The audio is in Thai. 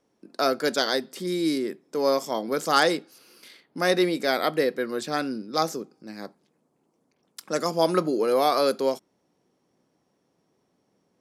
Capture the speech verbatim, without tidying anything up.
เอ่อเกิดจากไอ้ที่ตัวของเว็บไซต์ไม่ได้มีการอัปเดตเป็นเวอร์ชันล่าสุดนะครับแล้วก็พร้อมระบุเลยว่าเออตัว